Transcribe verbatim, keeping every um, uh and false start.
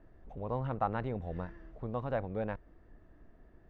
ผมก็ต้องทำตามหน้าที่ของผมอะคุณต้องเข้าใจผมด้วยนะ